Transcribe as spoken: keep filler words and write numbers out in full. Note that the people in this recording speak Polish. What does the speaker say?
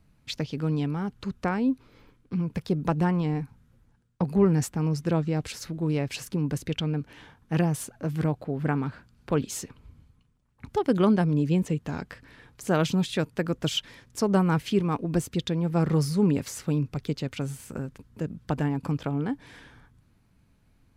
Coś takiego nie ma. Tutaj takie badanie ogólne stanu zdrowia przysługuje wszystkim ubezpieczonym raz w roku w ramach polisy. To wygląda mniej więcej tak, w zależności od tego też, co dana firma ubezpieczeniowa rozumie w swoim pakiecie przez te badania kontrolne.